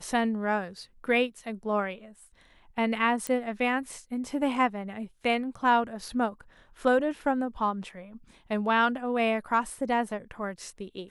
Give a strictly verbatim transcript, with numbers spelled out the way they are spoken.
The sun rose, great and glorious, and as it advanced into the heaven, a thin cloud of smoke floated from the palm tree and wound away across the desert towards the east.